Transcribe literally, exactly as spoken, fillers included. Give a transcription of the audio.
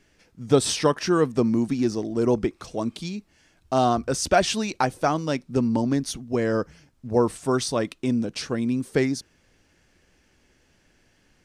the structure of the movie is a little bit clunky. Um, especially I found like the moments where we're first like in the training phase.